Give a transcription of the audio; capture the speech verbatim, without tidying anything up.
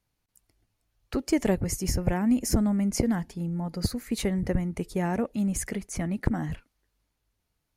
Tutti e tre questi sovrani sono menzionati in modo sufficientemente chiaro in iscrizioni Khmer.